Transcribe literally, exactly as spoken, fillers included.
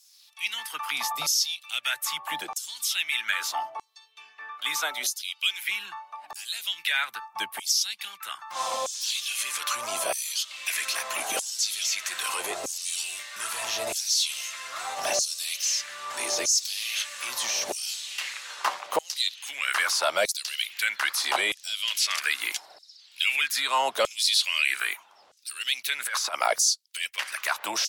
Une entreprise d'ici a bâti plus de trente-cinq mille maisons. Les industries Bonneville, à l'avant-garde depuis cinquante ans. Rénovez votre univers avec la plus grande diversité de revêtements muraux nouvelle génération. Masonex, des experts et du choix. Combien de coups un Versamax de Remington peut tirer avant de s'enrayer? Nous vous le dirons quand nous y serons arrivés. Le Remington Versamax, peu importe la cartouche,